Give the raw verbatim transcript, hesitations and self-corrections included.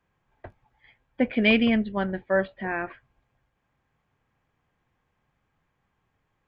The Canadiens won the first half.